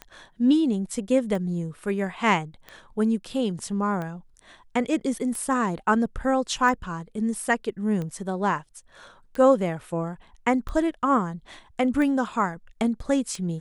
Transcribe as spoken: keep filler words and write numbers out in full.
meaning to give them you for your head when you came tomorrow. And it is inside on the pearl tripod in the second room to the left. Go therefore, and put it on, and bring the harp, and play to me